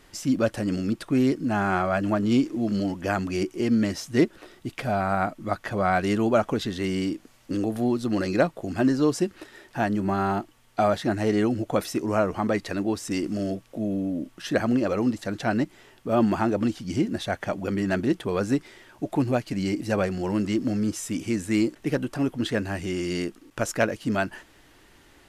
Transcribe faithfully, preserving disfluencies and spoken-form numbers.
si batanye mu mitwe na banywanyi umugambwe M S D ika bakaba rero barakoresheje inguvu z'umurengera ku mpande zose hanyuma abashingantahe rero nkuko bafise uruhara ruhambaye cyane gose mu gushira hamwe abarundi cyane cyane baba mu mahanga muri iki gihe nashaka ubwa mbere na mbere tubabaze ukuntu bakiriye ivyabaye mu Burundi mu minsi heze reka dutangure kumushingantahe Pascal Akimana.